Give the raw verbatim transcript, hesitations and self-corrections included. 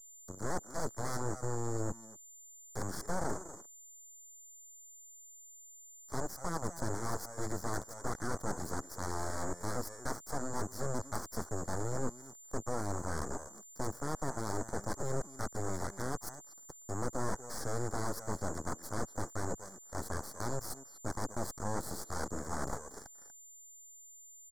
Hans Babbelton hat, wie gesagt, Beamter dieser Zahl. Er ist achtzehnhundertsiebenundachtzig in Berlin geboren worden. Sein Vater war ein kokainabhängiger Arzt, die Mutter schöngeistig und überzeugt davon, dass aus Hans noch etwas Großes werden würde.